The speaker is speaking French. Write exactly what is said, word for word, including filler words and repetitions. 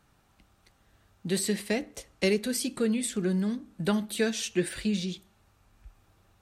De ce fait, elle est aussi connue sous le nom d'Antioche de Phrygie.